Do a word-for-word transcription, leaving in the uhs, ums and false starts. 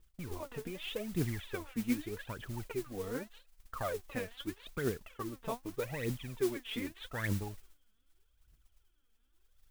You ought to be ashamed of yourself for using such wicked words, cried Tess with spirit from the top of the hedge into which she had scrambled.